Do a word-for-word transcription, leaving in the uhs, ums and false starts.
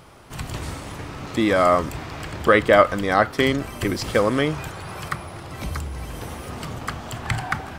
the uh, Breakout and the Octane, it was killing me.